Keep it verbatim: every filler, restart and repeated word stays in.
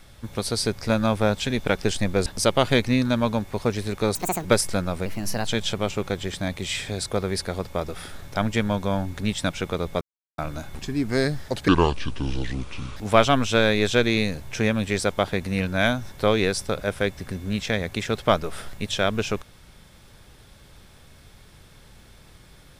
Procesy tlenowe, czyli praktycznie bez. Zapachy gnilne mogą pochodzić tylko z beztlenowych, więc raczej trzeba szukać gdzieś na jakichś składowiskach odpadów. Tam, gdzie mogą gnić na przykład odpady komunalne. Czyli wy odpieracie te zarzuty? Uważam, że jeżeli czujemy gdzieś zapachy gnilne, to jest to efekt gnicia jakichś odpadów i trzeba by szukać